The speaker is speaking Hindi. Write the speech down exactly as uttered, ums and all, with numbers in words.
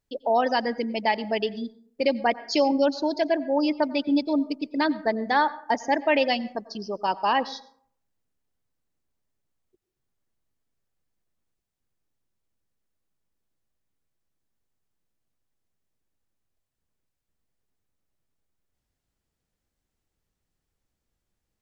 कि और ज्यादा जिम्मेदारी बढ़ेगी, तेरे बच्चे होंगे, और सोच अगर वो ये सब देखेंगे तो उनपे कितना गंदा असर पड़ेगा इन सब चीजों का, आकाश।